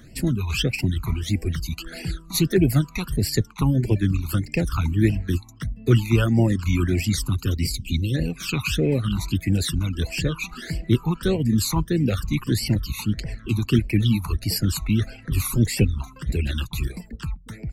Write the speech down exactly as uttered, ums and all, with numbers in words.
de recherche en écologie politique. C'était le vingt-quatre septembre deux mille vingt-quatre à l'U L B. Olivier Hamon est biologiste interdisciplinaire, chercheur à l'Institut national de recherche et auteur d'une centaine d'articles scientifiques et de quelques livres qui s'inspirent du fonctionnement de la nature.